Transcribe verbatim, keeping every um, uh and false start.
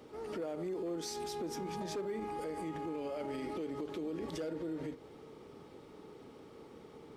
আমি ওর স্পেসিফিকেশন হিসেবেই ইটগুলো আমি তৈরি করতে বলি, যার উপরে